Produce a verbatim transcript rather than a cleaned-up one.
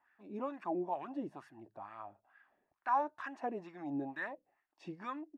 이런 경우가 언제 있었습니까? 딱 한 차례 지금 있는데 지금